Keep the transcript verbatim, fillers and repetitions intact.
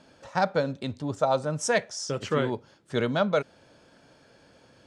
happened in two thousand six. That's if right. You, if you remember.